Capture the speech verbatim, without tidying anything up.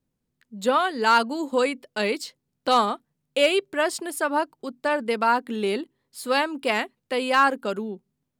जँ लागू होइत अछि तँ एहि प्रश्नसभक उत्तर देबाक लेल स्वयंकेँ तैयार करू।